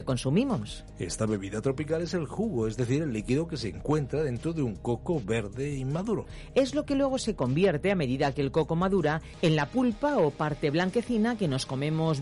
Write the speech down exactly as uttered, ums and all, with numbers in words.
consumimos. Esta bebida tropical es el jugo, es decir, el líquido que se encuentra dentro de un coco verde inmaduro. Es lo que luego se convierte, a medida que el coco madura, en la pulpa o parte blanquecina que nos comemos